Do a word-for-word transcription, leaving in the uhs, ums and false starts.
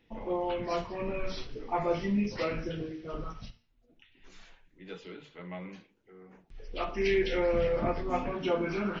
man kann aber die nicht weiterentwickeln. Wie das so ist, wenn man... Äh, also man kann Jobs